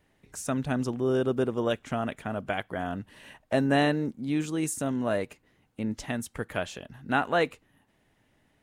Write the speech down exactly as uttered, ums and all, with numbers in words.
sometimes a little bit of electronic kind of background, and then usually some like intense percussion. Not like